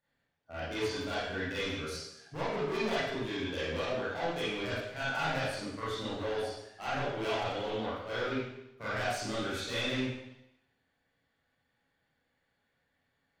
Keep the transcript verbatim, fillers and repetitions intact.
Uh, it's in fact very dangerous. What would we like to do today? Well, we're hoping we have, I have some personal goals. I hope we all have a little more clarity, perhaps some understanding.